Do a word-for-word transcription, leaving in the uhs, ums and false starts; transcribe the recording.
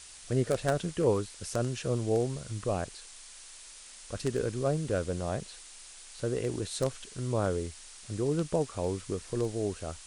When he got out of doors, the sun shone warm and bright, but it had rained overnight, so that it was soft and miry, and all the bog holes were full of water.